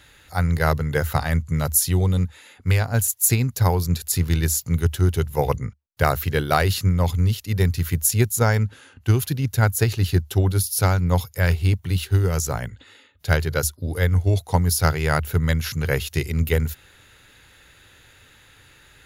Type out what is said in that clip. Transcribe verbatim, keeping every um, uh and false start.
Angaben der Vereinten Nationen mehr als zehntausend Zivilisten getötet worden. Da viele Leichen noch nicht identifiziert seien, dürfte die tatsächliche Todeszahl noch erheblich höher sein, teilte das U N-Hochkommissariat für Menschenrechte in Genf